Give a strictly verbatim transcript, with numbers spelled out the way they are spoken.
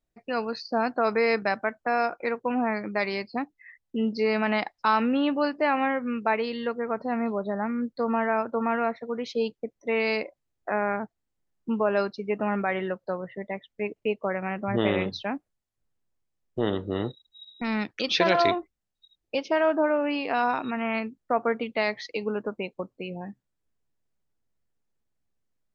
কি অবস্থা, তবে ব্যাপারটা এরকম হয়ে দাঁড়িয়েছে যে মানে আমি বলতে আমার বাড়ির লোকের কথা আমি বোঝালাম। তোমারও তোমারও আশা করি সেই ক্ষেত্রে আহ বলা উচিত যে তোমার বাড়ির লোক তো অবশ্যই ট্যাক্স পে পে করে, মানে তোমার হুম প্যারেন্টসরা। হুম হুম। হুম। সেটা এছাড়াও ঠিক। এছাড়াও ধরো ওই আহ মানে প্রপার্টি ট্যাক্স এগুলো তো পে করতেই হয়।